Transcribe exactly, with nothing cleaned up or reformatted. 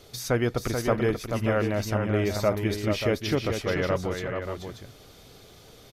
Совета представлять Генеральной Ассамблее соответствующий отчет о своей работе.